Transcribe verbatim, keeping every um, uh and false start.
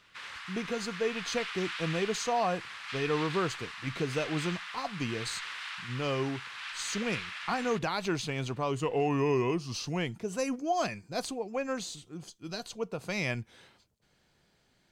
Because if they'd have checked it and they'd have saw it, they'd have reversed it, because that was an obvious no swing. I know Dodgers fans are probably saying, oh, yeah, that was a swing, because they won. That's what winners, that's what the fan